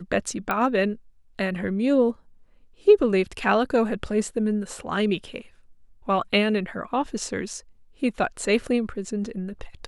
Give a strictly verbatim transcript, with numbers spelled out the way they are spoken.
Betsy Bobbin and her mule, he believed Calico had placed them in the slimy cave, while Anne and her officers he thought safely imprisoned in the pit.